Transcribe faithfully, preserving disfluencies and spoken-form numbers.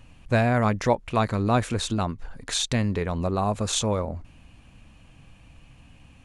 There I dropped like a lifeless lump extended on the lava soil.